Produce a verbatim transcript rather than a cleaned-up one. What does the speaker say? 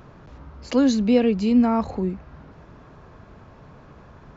слышь сбер иди нахуй